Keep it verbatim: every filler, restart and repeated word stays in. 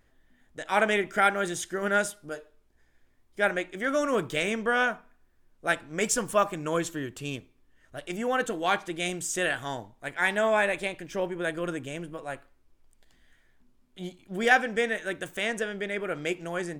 The automated crowd noise is screwing us, but you got to make... If you're going to a game, bruh, like, make some fucking noise for your team. Like, if you wanted to watch the game, sit at home. Like, I know I, I can't control people that go to the games, but, like, we haven't been... Like, the fans haven't been able to make noise in